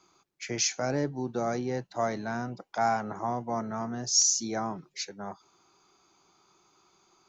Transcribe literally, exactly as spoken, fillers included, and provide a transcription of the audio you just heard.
کشور بودایی تایلند قرنها با نام سیام شناخت